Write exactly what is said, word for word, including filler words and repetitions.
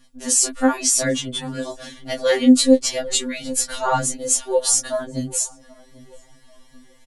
This surprised Sergeant Doolittle and led him to attempt to read its cause in his host's countenance.